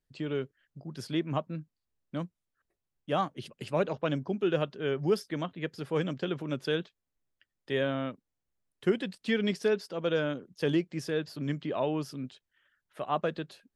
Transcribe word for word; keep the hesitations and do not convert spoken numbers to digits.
Tiere ein gutes Leben hatten. Ja, ja ich, ich war heute auch bei einem Kumpel, der hat äh, Wurst gemacht. Ich habe sie vorhin am Telefon erzählt. Der tötet Tiere nicht selbst, aber der zerlegt die selbst und nimmt die aus und verarbeitet